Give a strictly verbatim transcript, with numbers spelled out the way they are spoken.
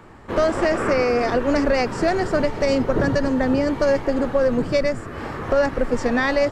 Entonces, eh, algunas reacciones sobre este importante nombramiento de este grupo de mujeres, todas profesionales.